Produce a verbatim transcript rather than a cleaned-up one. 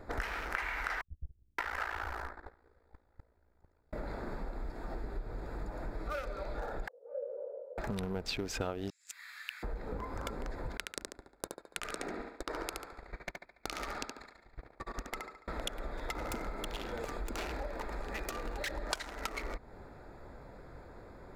Mathieu au service.